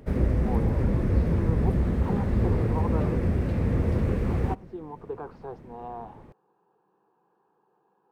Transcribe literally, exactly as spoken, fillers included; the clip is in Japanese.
もっとでかくしたいですね。